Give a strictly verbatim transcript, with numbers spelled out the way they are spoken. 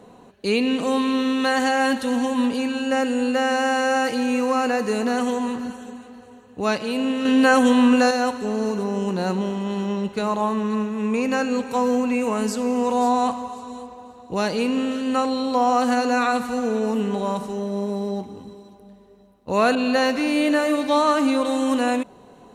إن أمهاتهم إلا اللائي ولدنهم وإنهم ليقولون منكرا من القول وزورا وإن الله لعفو غفور. والذين يظاهرون